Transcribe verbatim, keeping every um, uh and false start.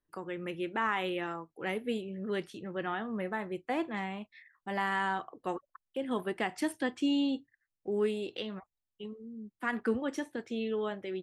có cái mấy cái bài ờ, đấy, vì vừa chị vừa nói mấy bài về Tết này, hoặc là có kết hợp với cả Chester T. Ui em em fan cứng của Chester T luôn, tại vì